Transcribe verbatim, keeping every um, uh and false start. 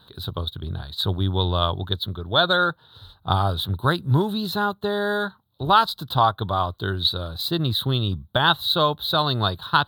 is supposed to be nice. So we will uh, we'll get some good weather, uh, some great movies out there, lots to talk about. There's uh, Sydney Sweeney bath soap selling like hot